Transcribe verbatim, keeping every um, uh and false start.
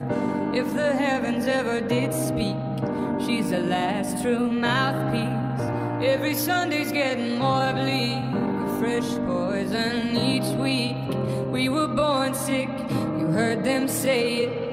If the heavens ever did speak, she's the last true mouthpiece. Every Sunday's getting more bleak, fresh poison each week. We were born sick, you heard them say it.